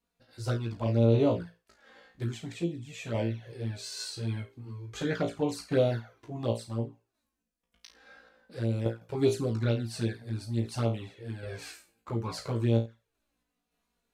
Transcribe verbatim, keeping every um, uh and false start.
zaniedbane rejony. Gdybyśmy chcieli dzisiaj z, przejechać Polskę północną, powiedzmy od granicy z Niemcami w Kołbaskowie,